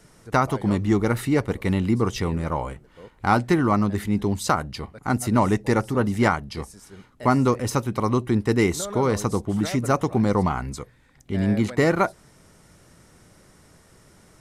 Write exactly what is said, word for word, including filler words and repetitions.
Dato come biografia perché nel libro c'è un eroe. Altri lo hanno definito un saggio, anzi no, letteratura di viaggio. Quando è stato tradotto in tedesco è stato pubblicizzato come romanzo. In Inghilterra